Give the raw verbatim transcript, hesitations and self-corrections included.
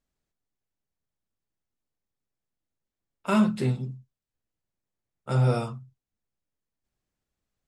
Ah, tem. Aham.